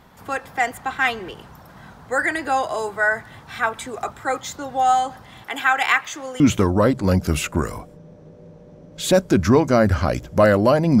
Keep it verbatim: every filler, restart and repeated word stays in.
foot fence behind me. We're gonna go over how to approach the wall and how to actually use the right length of screw. Set the drill guide height by aligning the